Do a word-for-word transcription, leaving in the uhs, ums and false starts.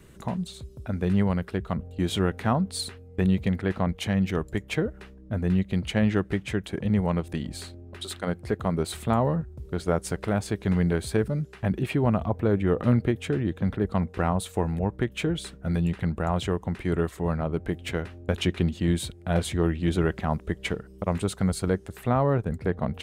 icons, and then you want to click on user accounts. Then you can click on change your picture, and then you can change your picture to any one of these. I'm just going to click on this flower because that's a classic in Windows seven. And if you want to upload your own picture, you can click on browse for more pictures, and then you can browse your computer for another picture that you can use as your user account picture. But I'm just going to select the flower, then click on